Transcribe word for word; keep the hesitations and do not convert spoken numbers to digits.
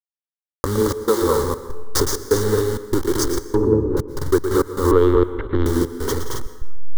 With no